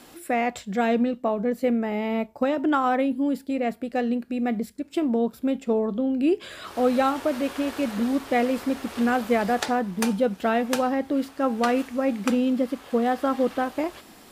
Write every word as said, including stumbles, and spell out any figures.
Fat dry milk powder से मैं खोया बना रही हूँ। इसकी रेसिपी का लिंक भी मैं डिस्क्रिप्शन बॉक्स में छोड़ दूँगी। और यहाँ पर देखिए कि दूध पहले इसमें कितना ज़्यादा था, दूध जब ड्राई हुआ है तो इसका वाइट वाइट ग्रीन जैसे खोया सा होता है